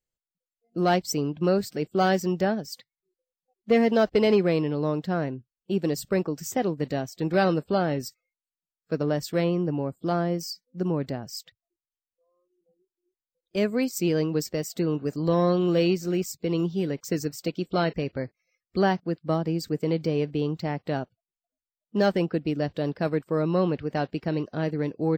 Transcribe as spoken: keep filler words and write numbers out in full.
Life seemed mostly flies and dust. There had not been any rain in a long time, even a sprinkle to settle the dust and drown the flies. For the less rain, the more flies, the more dust. Every ceiling was festooned with long, lazily spinning helixes of sticky flypaper, black with bodies within a day of being tacked up. Nothing could be left uncovered for a moment without becoming either an ordinary